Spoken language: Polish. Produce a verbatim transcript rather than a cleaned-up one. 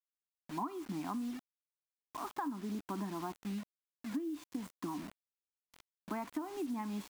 Moi znajomi postanowili podarować mi wyjście z domu, bo jak całymi dniami